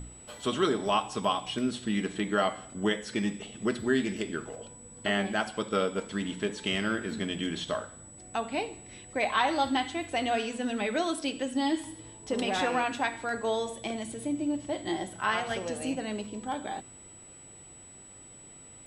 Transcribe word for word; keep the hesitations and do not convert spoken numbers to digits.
So it's really lots of options for you to figure out what's gonna, what's, where you're gonna hit your goal. And that's what the, the three D Fit Scanner is gonna do to start. Okay, great. I love metrics. I know I use them in my real estate business to make right. sure we're on track for our goals. And it's the same thing with fitness. I Absolutely. like to see that I'm making progress.